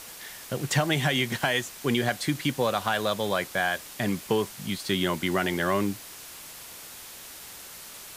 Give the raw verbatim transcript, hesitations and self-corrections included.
Tell me how you guys, when you have two people at a high level like that, and both used to, you know, be running their own